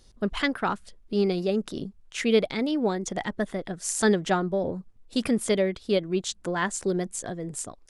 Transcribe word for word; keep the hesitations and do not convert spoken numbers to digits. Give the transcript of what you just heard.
When Pencroft, being a Yankee, treated anyone to the epithet of son of John Bull, he considered he had reached the last limits of insult.